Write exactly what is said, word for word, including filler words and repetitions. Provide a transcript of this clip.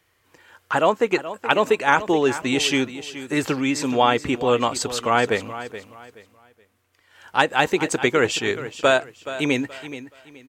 I don't think it. I don't think, I don't think Apple is the issue. Is the reason why people are not subscribing. I, I think it's a bigger issue. But I mean,